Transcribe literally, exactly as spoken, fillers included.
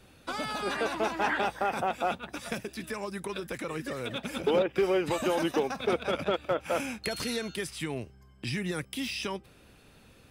Tu t'es rendu compte de ta connerie toi-même. Ouais, c'est vrai, je m'en suis rendu compte. Quatrième question. Julien, qui chante